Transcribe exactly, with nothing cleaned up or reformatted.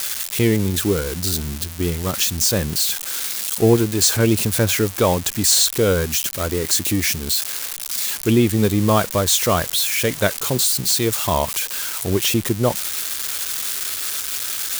hearing these words and being much incensed, ordered this holy confessor of God to be scourged by the executioners, believing that he might by stripes shake that constancy of heart on which he could not